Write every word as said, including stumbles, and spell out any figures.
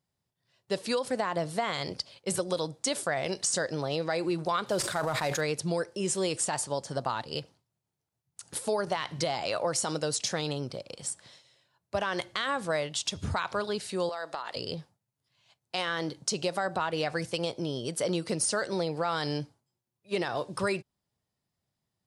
The fuel for that event is a little different, certainly, right? We want those carbohydrates more easily accessible to the body for that day or some of those training days. But on average, to properly fuel our body and to give our body everything it needs, and you can certainly run, you know, great